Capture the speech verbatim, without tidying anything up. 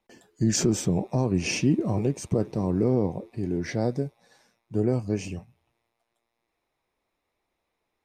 Ils se sont enrichis en exploitant l'or et le jade de leur région.